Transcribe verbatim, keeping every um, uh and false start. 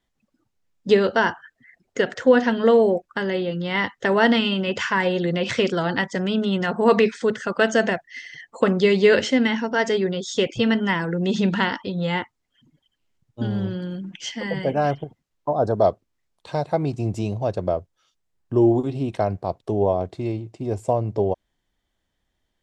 เยอะอะเกือบทั่วทั้งโลกอะไรอย่างเงี้ยแต่ว่าในในไทยหรือในเขตร้อนอาจจะไม่มีเนาะเพราะว่าบิ๊กฟุตเขาก็จะแบบขนเยอะๆใช่ไหมเขาก็อาจจะอยู่ในเขตที่มันหนาวหรือมีหิมะอย่างเงี้ยอือืมมใช่ก็เป็นไปได้พวกเขาอาจจะแบบถ้าถ้ามีจริงๆเขาอาจจะแบบรู้วิธีการปรับตัวที่ที่จะซ่อนตัว